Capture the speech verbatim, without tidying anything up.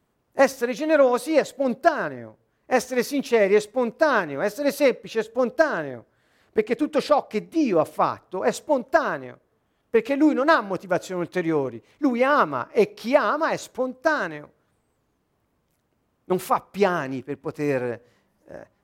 Essere generosi è spontaneo, essere sinceri è spontaneo, essere semplici è spontaneo, perché tutto ciò che Dio ha fatto è spontaneo, perché Lui non ha motivazioni ulteriori, Lui ama e chi ama è spontaneo. Non fa piani per poter eh,